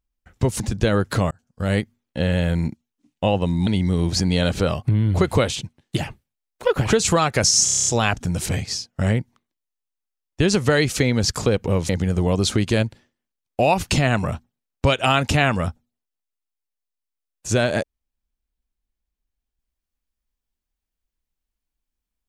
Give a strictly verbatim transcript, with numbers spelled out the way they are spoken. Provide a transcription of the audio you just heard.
Before to Derek Carr, right? And all the money moves in the N F L. Mm. Quick question. Yeah. Quick question. Chris Rock got slapped in the face, right? There's a very famous clip of Champion of the World this weekend. Off camera, but on camera. Does that...